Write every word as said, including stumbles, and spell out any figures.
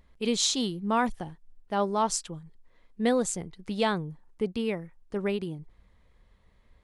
It is she, Martha, thou lost one, Millicent, the young, the dear, the radiant.